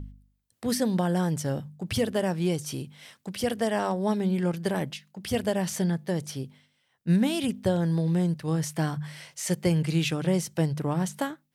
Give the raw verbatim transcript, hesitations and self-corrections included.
pus în balanță cu pierderea vieții, cu pierderea oamenilor dragi, cu pierderea sănătății, merită în momentul ăsta să te îngrijorezi pentru asta